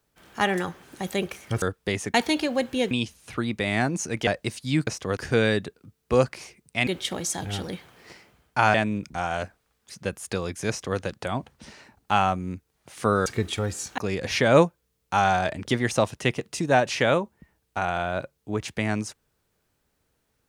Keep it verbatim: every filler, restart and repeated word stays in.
I don't know. I think that's basic. I think it would be a any three bands again. If you store could book any good choice actually, yeah. uh, and uh, that still exist or that don't, um, for that's a good choice. A show, uh, and give yourself a ticket to that show. Uh, which bands